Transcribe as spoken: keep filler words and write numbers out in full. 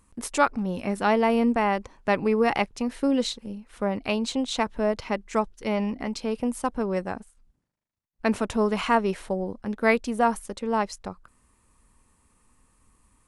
It struck me as I lay in bed that we were acting foolishly, for an ancient shepherd had dropped in and taken supper with us, and foretold a heavy fall and great disaster to livestock.